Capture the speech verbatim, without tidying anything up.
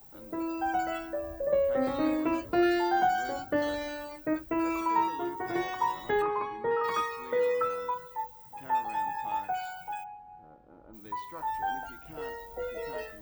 Structure, and if you can't, if you can't